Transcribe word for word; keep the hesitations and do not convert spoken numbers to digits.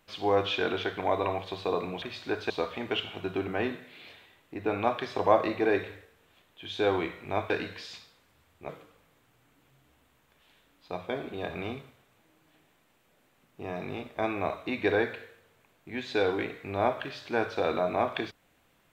نحسبوا هذا الشيء على شكل معادله مختصره المقيس ثلاثة صافين باش نحددوا الميل. اذا ناقص أربعة إيكغيك تساوي ناقص إكس صافي، يعني يعني أن إيكغيك يساوي ناقص ثلاثة على ناقص